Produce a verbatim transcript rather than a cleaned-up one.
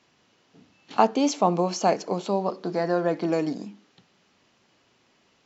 artists from both sides also work together regularly